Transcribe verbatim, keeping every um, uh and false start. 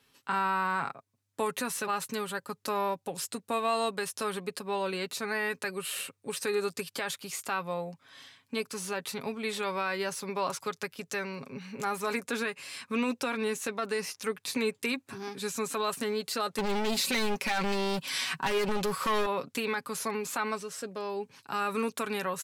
a počasie vlastne už ako to postupovalo, bez toho, že by to bolo liečené, tak už, už to ide do tých ťažkých stavov. Niekto sa začne ubližovať, ja som bola skôr taký ten, nazvali to, že vnútorne sebadestrukčný typ, mm. že som sa vlastne ničila tými myšlienkami a jednoducho tým, ako som sama so sebou vnútorne roz,